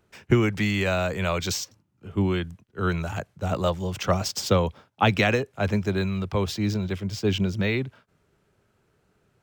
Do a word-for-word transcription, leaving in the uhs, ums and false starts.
who would be, uh, you know, just who would earn that that level of trust. So I get it. I think that in the postseason, a different decision is made.